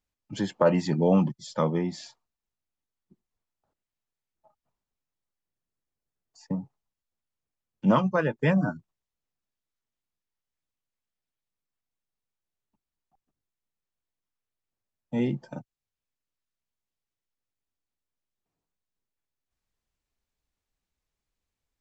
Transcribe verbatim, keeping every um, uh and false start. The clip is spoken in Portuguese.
Não sei se Paris e Londres, talvez. Sim. Não vale a pena? Eita.